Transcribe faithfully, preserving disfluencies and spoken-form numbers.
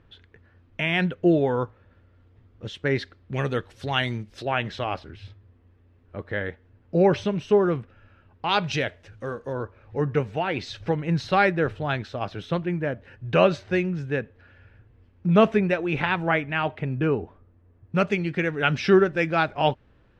and or a space, one of their flying flying saucers, okay, or some sort of object or or or device from inside their flying saucers, something that does things that nothing that we have right now can do. Nothing you could ever. I'm sure that they got all